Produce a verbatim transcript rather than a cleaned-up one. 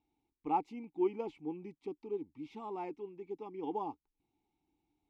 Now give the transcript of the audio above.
প্রাচীন কৈলাস মন্দির চত্বরের বিশাল আয়তন দেখে তো আমি অবাক।